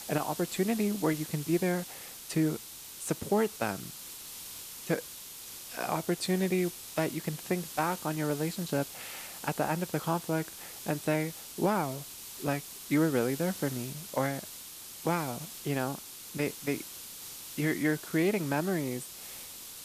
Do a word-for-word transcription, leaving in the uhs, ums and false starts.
and an opportunity where you can be there to support them, to an opportunity that you can think back on your relationship at the end of the conflict and say, wow, like, you were really there for me, or wow, you know, they, they, you're, you're creating memories